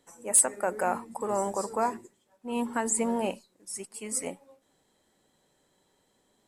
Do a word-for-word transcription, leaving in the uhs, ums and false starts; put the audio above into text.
yasabwaga kurongorwa n'inka zimwe zikize